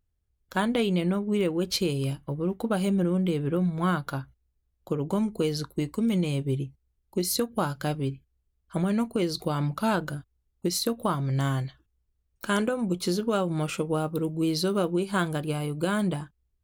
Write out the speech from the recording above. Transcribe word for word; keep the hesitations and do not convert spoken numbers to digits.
kandi aine n'obwire bw'ekyeya oburikubaho emirundi ebiri omu mwaka kuruga omu kwezi kwa ikumi n'ebiri kuhisya okwa kabiri hamwe n'okwezi kwa mukaaga kuhisya okwa munaana. Kandi omu bukizi bwa bumosho bwa burugwa izooba bw'ihanga lya Uganda